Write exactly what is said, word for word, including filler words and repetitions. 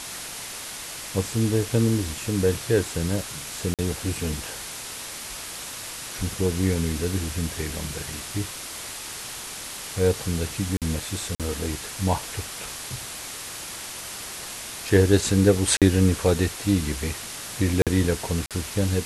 Aslında Efendimiz için belki her sene sene yok hüzündü. Çünkü o bu yönüyle de hüzün peygamberiydi. Hayatındaki gülmesi sınırlıydı, mahduttu. Çehresinde bu sırrın ifade ettiği gibi birileriyle konuşurken hep